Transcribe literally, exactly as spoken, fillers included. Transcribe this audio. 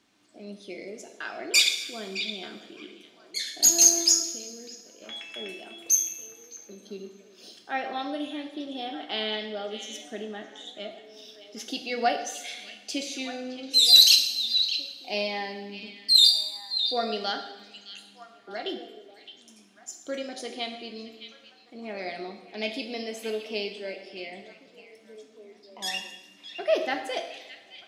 And here's our next one, Pampy. Uh, okay, where's the, yeah, there we go. Pretty cutie. Alright, well, I'm going to hand feed him, and, well, this is pretty much it. Just keep your wipes, tissues, and formula ready. It's pretty much like hand feeding any other animal. And I keep him in this little cage right here. Uh, okay, that's it.